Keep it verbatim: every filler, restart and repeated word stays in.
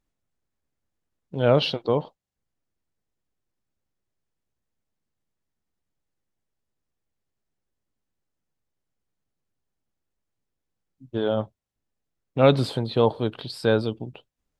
Ja, stimmt auch. Ja. Ja, das finde ich auch wirklich sehr, sehr gut.